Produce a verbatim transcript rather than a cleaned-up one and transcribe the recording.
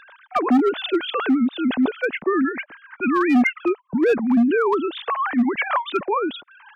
Master summoned him to fetch bird, and arranged the red window as a sign which house it was.